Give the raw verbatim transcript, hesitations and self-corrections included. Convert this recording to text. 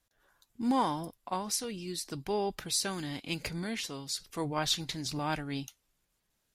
Mall also used the bull persona in commercials for Washington's Lottery.